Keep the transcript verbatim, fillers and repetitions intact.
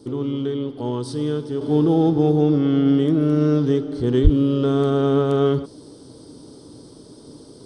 للقاسية قلوبهم من ذكر الله